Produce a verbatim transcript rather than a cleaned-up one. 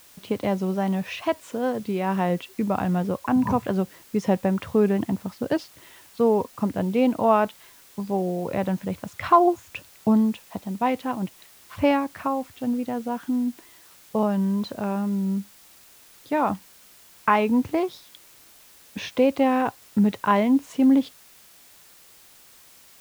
sortiert er so seine Schätze, die er halt überall mal so ankauft, also wie es halt beim Trödeln einfach so ist. So kommt an den Ort, wo er dann vielleicht was kauft und fährt dann weiter und verkauft dann wieder Sachen. Und ähm, ja, eigentlich steht er mit allen ziemlich